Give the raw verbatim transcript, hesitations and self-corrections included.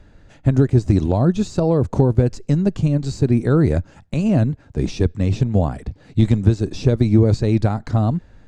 Hendrick is the largest seller of Corvettes in the Kansas City area, and they ship nationwide. You can visit Chevy U S A dot com.